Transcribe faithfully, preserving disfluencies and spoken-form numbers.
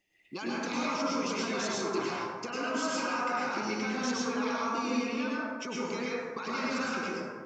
لأن التحرش شوف ايش كان يسوي ترى نفس الحركات اللي كان يسويها العربية هنا، شوفوا كيف بعدين يسوي كذا.